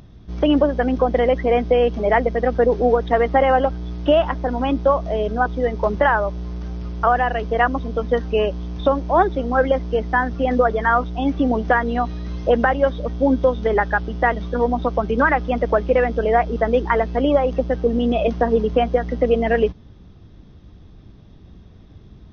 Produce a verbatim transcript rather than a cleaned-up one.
Tengo impuesto también contra el ex gerente general de Petroperú, Hugo Chávez Arévalo, que hasta el momento eh, no ha sido encontrado. Ahora reiteramos entonces que son once inmuebles que están siendo allanados en simultáneo en varios puntos de la capital. Nosotros vamos a continuar aquí ante cualquier eventualidad y también a la salida y que se culmine estas diligencias que se vienen realizando.